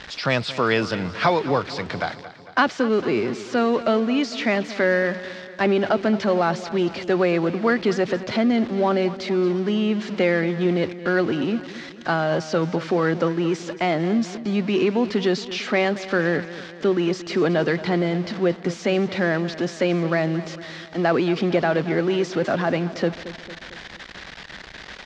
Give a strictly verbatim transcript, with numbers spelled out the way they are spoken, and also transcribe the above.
transfer is and how it works in Quebec. Absolutely. So a lease transfer, I mean, up until last week, the way it would work is if a tenant wanted to leave their unit early, uh, so before the lease ends, you'd be able to just transfer the lease to another tenant with the same terms, the same rent, and that way you can get out of your lease without having to